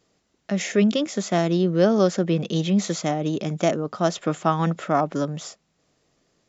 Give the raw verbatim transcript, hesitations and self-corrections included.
a shrinking society will also be an ageing society and that will cause profound problems